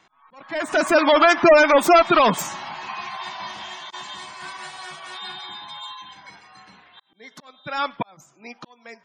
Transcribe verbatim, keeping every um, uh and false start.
Porque este es el momento de nosotros. Ni con trampas, ni con mentiras.